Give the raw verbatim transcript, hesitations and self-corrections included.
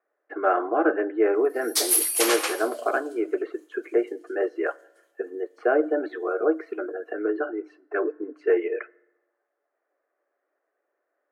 تمعمر ذا ميارو ذا مدن كان الزنا مقران يدرس التوتلايت n tmaziɣt d netta i d amezwaru i yeslemden tamaziɣt di tesdawit n Lezzayer.